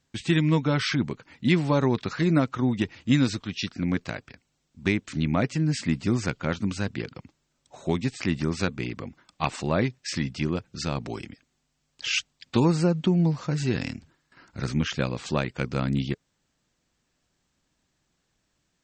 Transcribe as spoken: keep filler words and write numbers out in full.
допустили много ошибок и в воротах, и на круге, и на заключительном этапе. Бейб внимательно следил за каждым забегом. Хогет следил за Бейбом, а Флай следила за обоими. «Что задумал хозяин?» — размышляла Флай, когда они ехали.